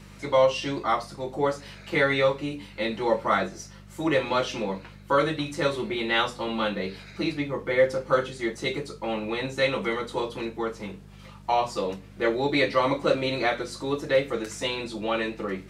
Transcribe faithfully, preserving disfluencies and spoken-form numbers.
basketball shoot, obstacle course, karaoke, and door prizes, food, and much more. Further details will be announced on Monday. Please be prepared to purchase your tickets on Wednesday, November twelfth, twenty fourteen. Also, there will be a drama club meeting after school today for the scenes one and three.